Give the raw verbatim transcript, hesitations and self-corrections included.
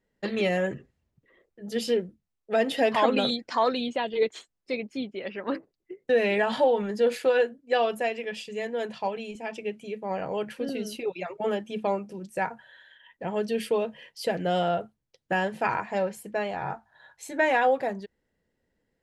延绵，就是完全看逃不到。离逃离一下这个这个季节是吗？对，然后我们就说要在这个时间段逃离一下这个地方，然后出去嗯去有阳光的地方度假，然后就说选的南法还有西班牙。西班牙我感觉。